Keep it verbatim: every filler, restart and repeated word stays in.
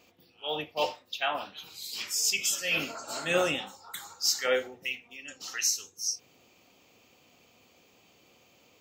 Lollipop challenge. sixteen million Scoville heat unit crystals.